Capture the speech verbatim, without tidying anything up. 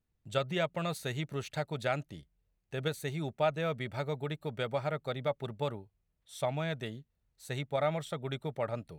ଯଦି ଆପଣ ସେହି ପୃଷ୍ଠାକୁ ଯାଆନ୍ତି, ତେବେ ସେହି ଉପାଦେୟ ବିଭାଗଗୁଡ଼ିକୁ ବ୍ୟବହାର କରିବା ପୂର୍ବରୁ ସମୟ ଦେଇ ସେହି ପରାମର୍ଶଗୁଡ଼ିକୁ ପଢ଼ନ୍ତୁ ।